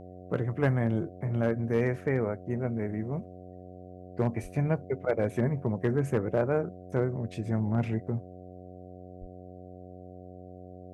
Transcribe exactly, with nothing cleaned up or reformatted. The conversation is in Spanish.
por ejemplo, en el en la en D F o aquí donde vivo, como que sí tiene una preparación y como que es deshebrada, sabe muchísimo más rico.